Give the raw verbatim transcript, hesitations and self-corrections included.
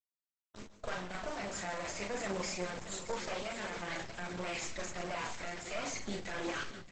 Quan va començar les seves emissions ho feien alemany, anglès, castellà, francès i italià.